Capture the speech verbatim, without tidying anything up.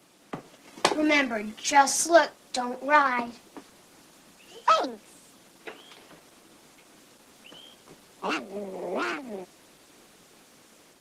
Remember, just look, don't ride. Thanks.